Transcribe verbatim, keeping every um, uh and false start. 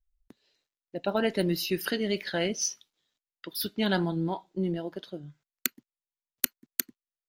La parole est à Monsieur Frédéric Reiss, pour soutenir l'amendement numéro quatre-vingts.